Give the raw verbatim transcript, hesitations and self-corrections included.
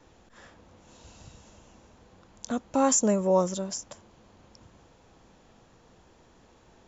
опасный возраст